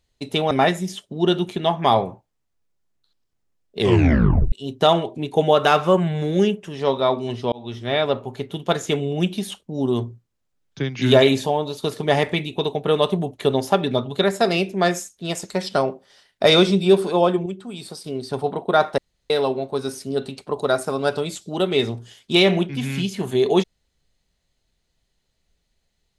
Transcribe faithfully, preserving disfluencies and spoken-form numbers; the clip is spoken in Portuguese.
e tem uma mais escura do que o normal. Eu. Então, me incomodava muito jogar alguns jogos nela, porque tudo parecia muito escuro. E Entendi. aí, isso é uma das coisas que eu me arrependi quando eu comprei o notebook, porque eu não sabia. O notebook era excelente, mas tinha essa questão. Aí, hoje em dia, eu, eu olho muito isso, assim, se eu for procurar tela, alguma coisa assim, eu tenho que procurar se ela não é tão escura mesmo. E aí é muito Uhum. difícil ver. Hoje